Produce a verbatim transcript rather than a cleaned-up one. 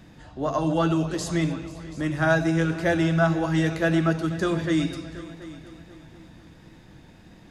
وأول قسم من هذه الكلمة وهي كلمة التوحيد